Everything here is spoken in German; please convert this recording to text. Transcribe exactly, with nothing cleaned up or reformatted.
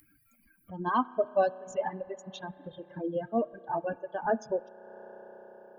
Danach verfolgte sie eine wissenschaftliche Karriere und arbeitete als Hochschulprofessorin.